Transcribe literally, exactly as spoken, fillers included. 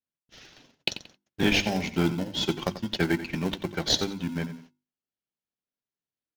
L'échange de noms se pratique avec une autre personne du même.